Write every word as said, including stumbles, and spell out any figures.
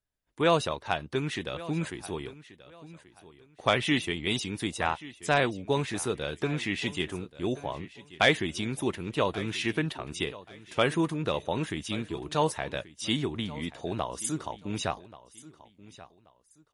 不要小看灯饰的风水作用，款式选圆形最佳。在五光十色的灯饰世界中，由黄、白水晶做成吊灯十分常见。传说中的黄水晶有招财的且有利于头脑思考功效。